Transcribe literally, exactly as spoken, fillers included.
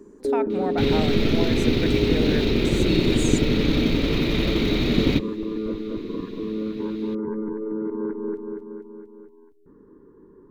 talk more about how Morris in particular sees